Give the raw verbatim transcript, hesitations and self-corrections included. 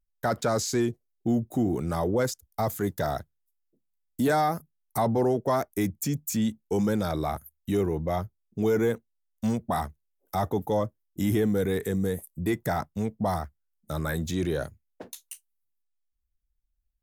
kachasị ukwuu na West Africa, ya abụrụkwa etiti omenala Yoruba nwere mkpa akụkọ ihe mere eme dịka mkpa na Nigeria.